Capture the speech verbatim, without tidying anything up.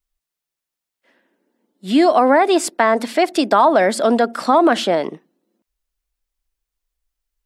You already spent fifty dollars on the claw machine.